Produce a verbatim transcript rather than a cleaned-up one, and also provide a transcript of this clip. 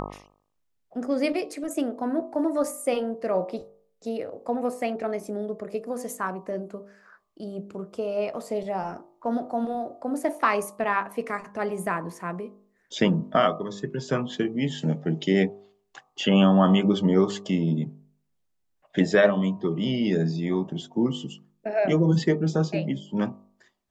Inclusive, tipo assim, como, como você entrou? Que, que, como você entrou nesse mundo? Por que que você sabe tanto? E por que, ou seja, como, como, como você faz pra ficar atualizado, sabe? Sim. Ah, eu comecei prestando serviço, né? Porque tinham amigos meus que fizeram mentorias e outros cursos, e eu Aham. comecei a prestar Sim. serviço, né?